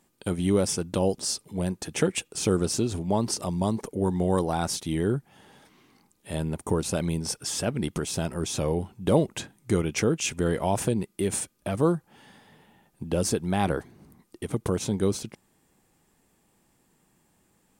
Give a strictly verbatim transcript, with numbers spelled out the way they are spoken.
of U S adults went to church services once a month or more last year. And, of course, that means seventy percent or so don't go to church very often, if ever. Does it matter if a person goes to church?